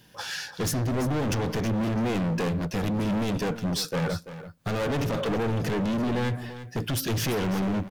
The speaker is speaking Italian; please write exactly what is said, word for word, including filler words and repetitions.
Resident Evil due è un gioco terribilmente, ma terribilmente atmosfera. Hanno veramente fatto un lavoro incredibile. Se tu stai fermo in un